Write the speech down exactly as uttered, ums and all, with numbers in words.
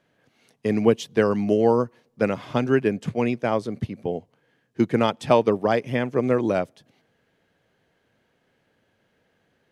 in which there are more than one hundred twenty thousand people who cannot tell their right hand from their left,